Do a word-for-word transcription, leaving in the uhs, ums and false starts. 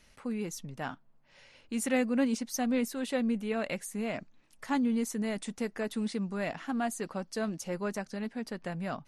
포위했습니다. 이스라엘군은 이십삼 일 소셜미디어 X에 칸 유니스 내 주택가 중심부에 하마스 거점 제거 작전을 펼쳤다며